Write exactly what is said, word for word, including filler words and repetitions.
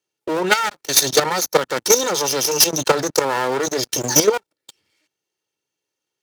Una que se llama Astraca, que es la Asociación Sindical de Trabajadores del Quindío.